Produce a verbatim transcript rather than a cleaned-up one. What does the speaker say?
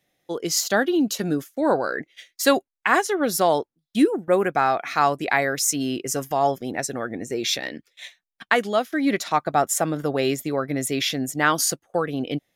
is starting to move forward. So as a result, you wrote about how the I R C is evolving as an organization. I'd love for you to talk about some of the ways the organization's now supporting